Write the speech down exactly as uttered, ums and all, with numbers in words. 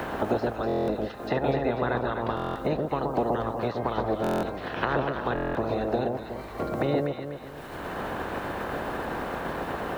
તો સાહેબ જેને લીધે અમારા ગામમાં એક પણ કોરોનાનો કેસ પણ આવ્યો નથી. આ લૂંટફાટની અંદર બે